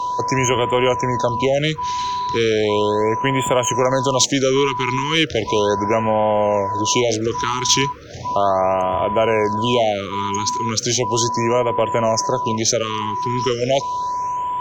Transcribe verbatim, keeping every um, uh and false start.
Ottimi giocatori, ottimi campioni, e quindi sarà sicuramente una sfida dura per noi perché dobbiamo riuscire a sbloccarci, a, a dare il via a una striscia positiva da parte nostra, quindi sarà comunque un ottimo